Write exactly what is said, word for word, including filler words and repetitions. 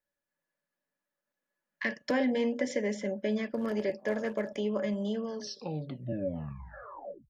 Actualmente se desempeña como director deportivo en Newell's Old Boys.